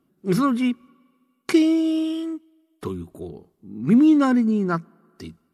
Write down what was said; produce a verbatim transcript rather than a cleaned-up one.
そのうち、キーンというこう、耳鳴りになっていっ